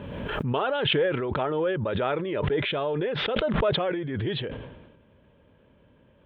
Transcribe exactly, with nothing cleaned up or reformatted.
મારા શેર રોકાણોએ બજારની અપેક્ષાઓને સતત પછાડી દીધી છે.